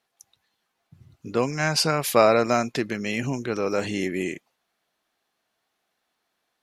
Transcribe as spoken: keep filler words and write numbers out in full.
ދޮން އައިސާ ފާރަލާން ތިބި މީހުންގެ ލޮލަ ހީވީ